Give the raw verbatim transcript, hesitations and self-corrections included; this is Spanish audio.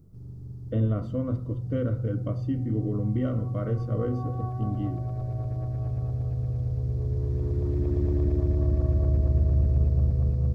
en las zonas costeras del Pacífico colombiano parece haberse extinguido.